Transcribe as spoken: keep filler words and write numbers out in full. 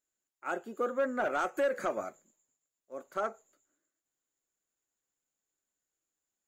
আর কি করবেন না, রাতের খাবার অর্থাৎ